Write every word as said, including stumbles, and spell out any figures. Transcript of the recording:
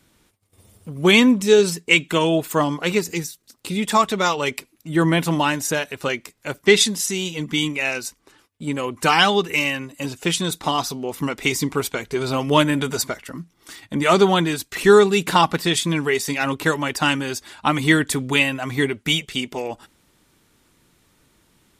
when does it go from, I guess, is, can you talk about like your mental mindset, if like efficiency and being as, you know, dialed in as efficient as possible from a pacing perspective is on one end of the spectrum. And the other one is purely competition and racing. I don't care what my time is. I'm here to win. I'm here to beat people.